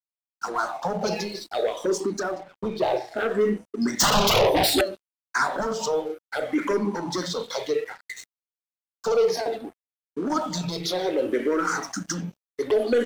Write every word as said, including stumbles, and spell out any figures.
our properties, our hospitals, which are serving maternal vision, are also have become objects of target practice. For example, what did the trial of Deborah have to do? The government